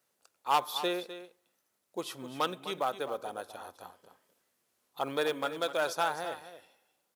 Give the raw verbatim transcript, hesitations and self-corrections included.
आपसे कुछ मन की बातें बताना चाहता हूं। और मेरे मन में तो ऐसा है